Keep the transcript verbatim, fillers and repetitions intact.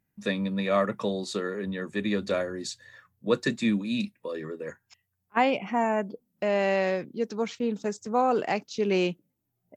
thing in the articles or in your video diaries. What did you eat while you were there? I had uh, Göteborgs Filmfestival actually